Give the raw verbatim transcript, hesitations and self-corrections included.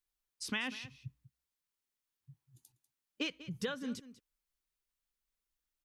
Smash. It doesn't